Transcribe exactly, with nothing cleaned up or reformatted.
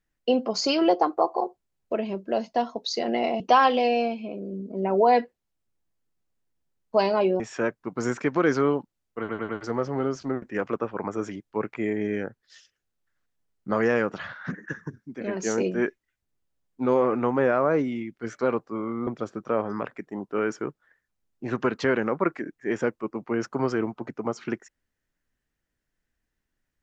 imposible tampoco. Por ejemplo, estas opciones digitales en, en la web pueden ayudar. Exacto, pues es que por eso, por eso más o menos me metí a plataformas así, porque no había de otra. Ah, sí. Definitivamente no, no me daba y pues claro, tú encontraste trabajo en marketing y todo eso. Y súper chévere, ¿no? Porque, exacto, tú puedes como ser un poquito más flexible